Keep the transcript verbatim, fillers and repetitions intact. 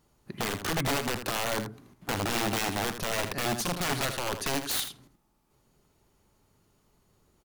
you're pretty good with Todd, or really engaged with Todd, and sometimes that's all it takes.